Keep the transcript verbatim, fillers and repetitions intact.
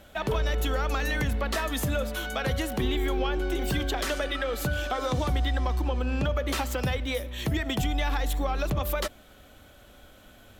Upon I to rap my lyrics, but that was lost. But I just believe in one thing, future nobody knows. I will hold me in my kuma, nobody has an idea. We are me junior high school, I lost my father.